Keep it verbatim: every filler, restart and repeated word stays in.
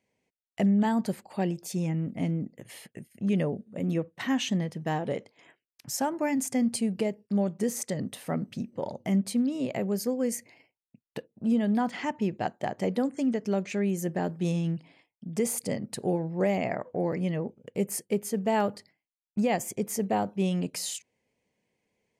amount of quality and, and you know, and you're passionate about it, some brands tend to get more distant from people. And to me, I was always, you know, not happy about that. I don't think that luxury is about being distant or rare or, you know, it's it's about, yes, it's about being extreme.